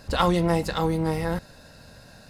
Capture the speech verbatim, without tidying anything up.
จะเอายังไงจะเอายังไงฮะ